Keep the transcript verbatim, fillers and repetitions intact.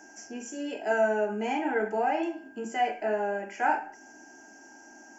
Do you see a man or a boy inside a truck?